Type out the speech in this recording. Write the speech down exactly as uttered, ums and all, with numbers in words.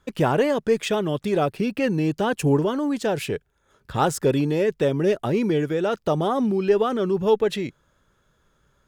ક્યારેય અપેક્ષા નહોતી રાખી કે નેતા છોડવાનું વિચારશે, ખાસ કરીને તેમણે અહીં મેળવેલા તમામ મૂલ્યવાન અનુભવ પછી.